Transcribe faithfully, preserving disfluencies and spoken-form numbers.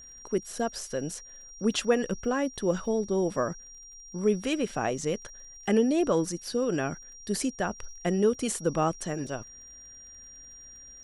liquid substance which, when applied to a holdover, revivifies it and enables its owner to sit up and notice the bartender.